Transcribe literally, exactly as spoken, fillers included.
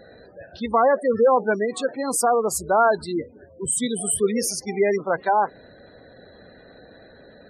que vai atender, obviamente, a criançada da cidade, os filhos dos turistas que vierem para cá.